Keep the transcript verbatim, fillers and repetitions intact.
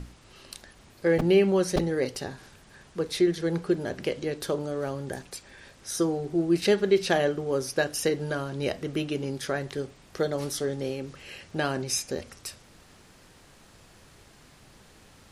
Her name was Henrietta, but children could not get their tongue around that. So whichever the child was that said Nani at the beginning, trying to pronounce her name, Nani stuck.